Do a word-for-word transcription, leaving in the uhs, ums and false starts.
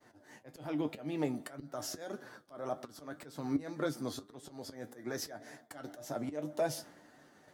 Esto es algo que a mí me encanta hacer. Para las personas que son miembros, nosotros somos en esta iglesia Cartas Abiertas.